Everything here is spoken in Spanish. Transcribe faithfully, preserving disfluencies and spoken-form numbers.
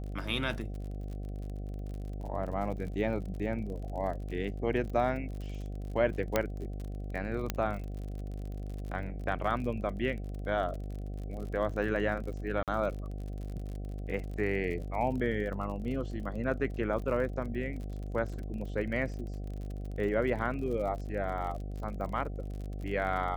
Imagínate. Oh, hermano, te entiendo, te entiendo. Oh, qué historia tan fuerte, fuerte. Qué anécdota tan, tan, tan random también. O sea, ¿cómo te va a salir la llanta así de la nada, hermano? Este, no, hombre, hermano mío, si imagínate que la otra vez también, fue hace como seis meses, eh, iba viajando hacia Santa Marta, vía